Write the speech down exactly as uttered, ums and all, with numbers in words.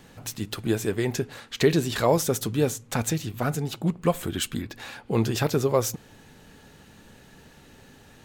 die Tobias erwähnte, stellte sich raus, dass Tobias tatsächlich wahnsinnig gut Blockflöte spielt. Und ich hatte sowas